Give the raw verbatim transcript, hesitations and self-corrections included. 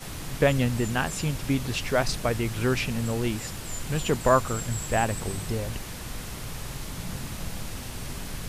Benyon did not seem to be distressed by the exertion in the least. Mister Barker emphatically did.